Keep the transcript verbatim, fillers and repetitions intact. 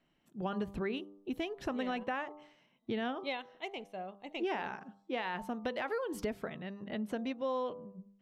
one to three, you think? Something yeah. like that? You know? Yeah, I think so. I think yeah. So. Yeah. Some, but everyone's different. And, and some people